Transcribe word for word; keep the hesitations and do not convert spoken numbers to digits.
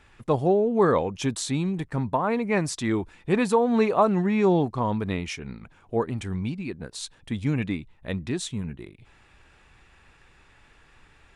If the whole world should seem to combine against you, it is only unreal combination, or intermediateness to unity and disunity.